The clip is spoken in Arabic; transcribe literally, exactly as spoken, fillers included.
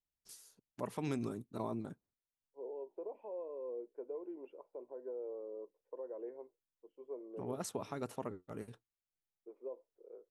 برفان منه يعني نوعا ما. هو بصراحة كدوري مش أحسن حاجة تتفرج عليها، خصوصا إن هو أسوأ حاجة اتفرج عليها. بالظبط.